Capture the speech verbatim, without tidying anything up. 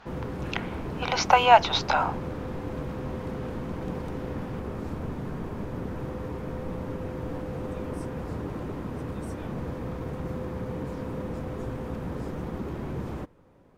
Или стоять устал?